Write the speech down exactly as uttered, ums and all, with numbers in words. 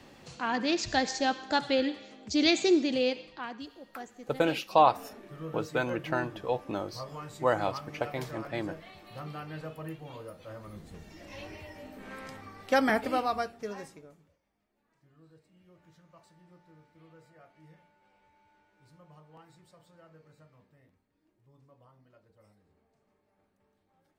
आदेश कश्यप, कपिल, जिले सिंह दिलेर आदि उपस्थित। The finished cloth was then returned to Oak Nose warehouse for checking and payment. क्या महत्व है बाबा त्रियोदशी का? त्रियोदशी जो कृष्ण पक्ष की जो त्रियोदशी आती है, इसमें भगवान शिव सबसे ज्यादा प्रसन्न होते हैं दूध में भांग मिला के चढ़ाने से।